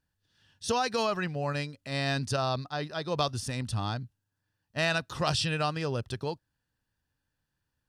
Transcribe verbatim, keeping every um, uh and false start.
So I go every morning, and um, I, I go about the same time, and I'm crushing it on the elliptical.